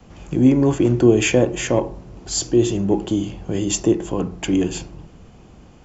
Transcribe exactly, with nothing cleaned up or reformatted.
we moved into A shared shop space in Boat Quay where he stayed for three years